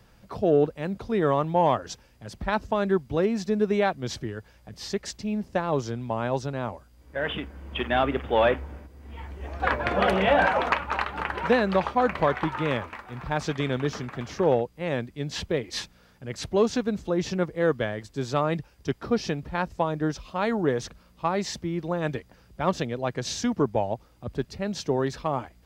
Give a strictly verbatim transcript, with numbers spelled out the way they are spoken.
Cold and clear on Mars as Pathfinder blazed into the atmosphere at sixteen thousand miles an hour. Parachute should now be deployed. Oh, yeah. Then the hard part began in Pasadena Mission Control and in space. An explosive inflation of airbags designed to cushion Pathfinder's high-risk, high-speed landing, bouncing it like a super ball up to ten stories high.